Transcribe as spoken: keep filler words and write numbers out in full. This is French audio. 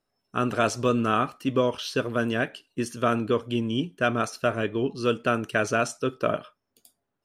András Bodnár, Tibor Cservenyák, István Görgényi, Tamás Faragó, Zoltán Kázász, Dr.